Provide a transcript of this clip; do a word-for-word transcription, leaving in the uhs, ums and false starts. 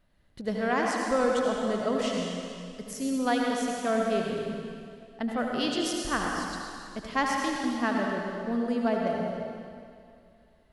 To the harassed birds of mid-ocean, it seemed like a secure haven, and for ages past, it has been inhabited only by them.